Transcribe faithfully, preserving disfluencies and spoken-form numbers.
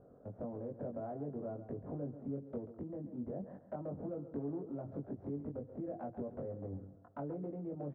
Então, lei trabalha durante fulan sia totinan ida, tambah fulan tolu langsung secenti basira atau apa yang lain. Além de